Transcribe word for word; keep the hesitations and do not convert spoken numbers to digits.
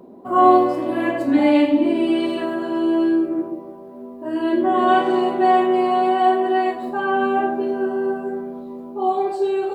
altijd mijn leven, genade ben je rechtvaardig, onze